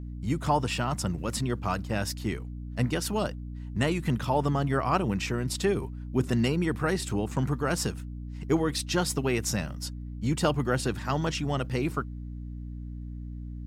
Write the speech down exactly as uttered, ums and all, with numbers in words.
You call the shots on what's in your podcast queue. And guess what? Now you can call them on your auto insurance too with the Name Your Price tool from Progressive. It works just the way it sounds. You tell Progressive how much you want to pay for...